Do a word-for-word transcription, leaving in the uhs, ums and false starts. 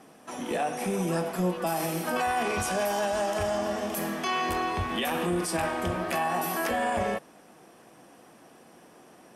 อยากขยับเข้าไปใกล้เธออยากรู้จักตั้งแต่ได้